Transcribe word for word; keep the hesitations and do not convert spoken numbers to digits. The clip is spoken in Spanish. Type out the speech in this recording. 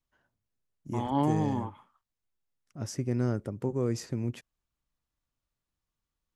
Y este, Oh, así que nada, tampoco hice mucho